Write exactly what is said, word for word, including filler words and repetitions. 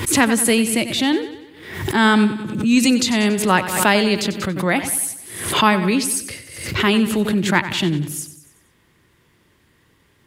to have a C-section, um, using terms like failure to progress, high risk, painful contractions.